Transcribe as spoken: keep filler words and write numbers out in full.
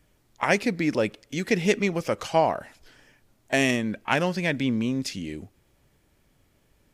I could be like, you could hit me with a car and I don't think I'd be mean to you.